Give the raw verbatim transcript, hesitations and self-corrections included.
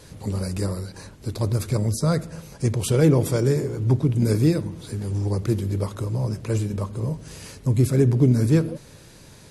pendant la guerre de trente-neuf quarante-cinq. Et pour cela, il en fallait beaucoup de navires. Vous vous rappelez du débarquement, des plages du débarquement. Donc il fallait beaucoup de navires.